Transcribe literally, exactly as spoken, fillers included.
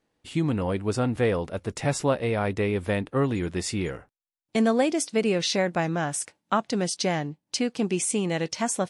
humanoid was unveiled at the Tesla A I Day event earlier this year. In the latest video shared by Musk, Optimus Gen two can be seen at a Tesla